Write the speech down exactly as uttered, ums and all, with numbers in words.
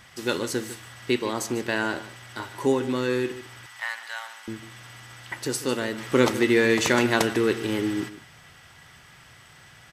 We've got lots of people asking about uh, chord mode, and um, just thought I'd put up a video showing how to do it in